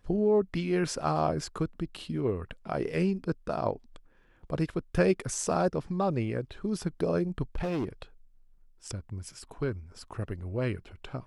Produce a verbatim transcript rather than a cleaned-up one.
Poor dear's eyes could be cured, I ain't a doubt, but it would take a sight of money, and who's a-going to pay it?" said Missus Quinn, scrubbing away at her tongue.